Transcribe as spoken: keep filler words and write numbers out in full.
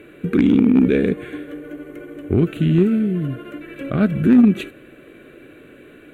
prinde. Ochii ei adânci